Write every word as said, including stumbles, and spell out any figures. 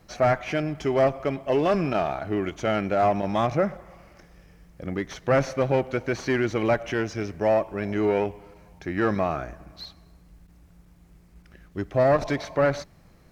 Satisfaction to welcome alumni who return to Alma Mater, and we express the hope that this series of lectures has brought renewal to your minds. We pause to express